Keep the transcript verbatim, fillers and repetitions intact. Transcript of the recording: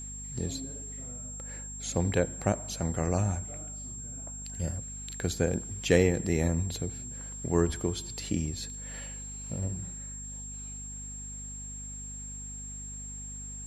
Yes. Somdet Prat Sankarlad. Yeah, because the J at the ends of words goes to T's. Um,